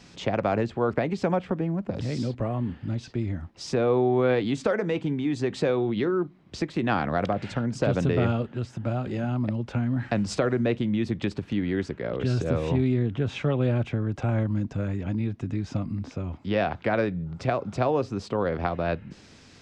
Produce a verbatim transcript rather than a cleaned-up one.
chat about his work. Thank you so much for being with us. Hey, no problem. Nice to be here. So uh, you started making music. So you're sixty-nine, right about to turn seventy. Just about, just about. Yeah, I'm an old timer. And started making music just a few years ago. Just so. a few years, just shortly after retirement, I, I needed to do something. So yeah, gotta tell tell us the story of how that